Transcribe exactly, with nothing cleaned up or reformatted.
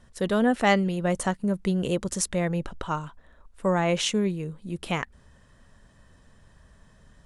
So don't offend me by talking of being able to spare me, Papa, for I assure you, you can't.